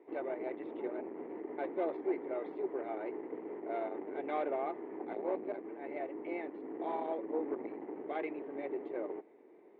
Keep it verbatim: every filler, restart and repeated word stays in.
How about, yeah, just chilling. I fell asleep because I was super high. Uh, I nodded off. I woke up and I had ants all over me, biting me from head to toe.